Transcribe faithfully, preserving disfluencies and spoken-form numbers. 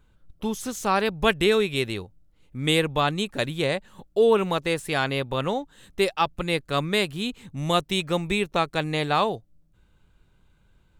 तुस सारे बड्डे होई गेदे ओ! मेह्‌रबानी करियै होर मते स्याने बनो ते अपने कम्मै गी मती गंभीरता कन्नै लैओ।